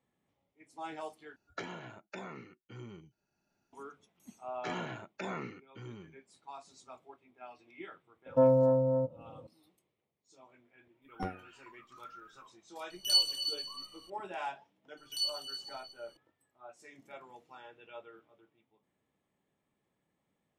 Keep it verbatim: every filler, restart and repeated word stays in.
It's my healthcare. uh, you know, and it's cost us about fourteen thousand a year for family. Um, so, and, and you know, they said it made too much of a subsidy. So I think that was a good. Before that, members of Congress got the uh, same federal plan that other other people.